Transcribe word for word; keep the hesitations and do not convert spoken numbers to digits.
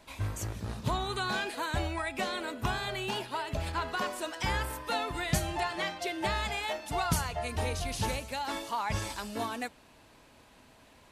Hold on, hun, we're gonna bunny hug. I bought some aspirin down at United Drug in case you shake up hard and wanna